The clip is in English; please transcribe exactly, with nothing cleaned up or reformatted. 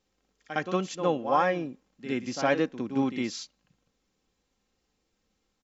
I don't know why they decided to do this.